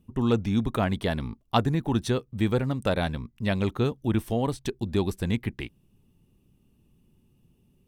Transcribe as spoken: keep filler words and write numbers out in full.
ട്ടുള്ള ദ്വീപ് കാണിക്കാനും അതിനെക്കുറിച്ച് വിവരണം തരാനും ഞങ്ങൾക്ക് ഒരു ഫോറസ്റ്റ് ഉദ്യോഗസ്ഥനെ കിട്ടി